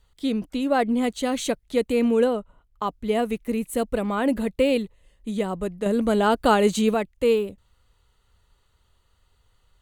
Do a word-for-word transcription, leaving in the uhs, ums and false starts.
किंमती वाढण्याच्या शक्यतेमुळं आपल्या विक्रीचं प्रमाण घटेल याबद्दल मला काळजी वाटते.